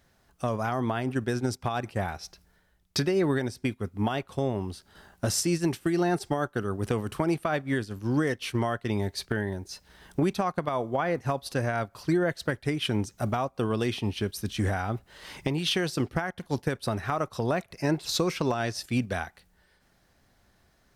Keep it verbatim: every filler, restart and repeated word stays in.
of our Mind Your Business podcast. Today, we're going to speak with Mike Holmes, a seasoned freelance marketer with over twenty-five years of rich marketing experience. We talk about why it helps to have clear expectations about the relationships that you have, and he shares some practical tips on how to collect and socialize feedback.